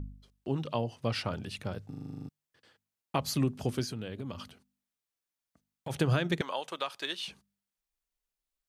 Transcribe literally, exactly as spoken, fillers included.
und auch Wahrscheinlichkeiten. Absolut professionell gemacht. Auf dem Heimweg im Auto dachte ich,